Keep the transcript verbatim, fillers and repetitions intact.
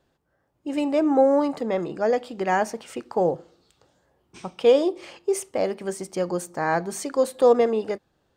e vender muito, minha amiga. Olha que graça que ficou, ok? Espero que vocês tenham gostado. Se gostou, minha amiga,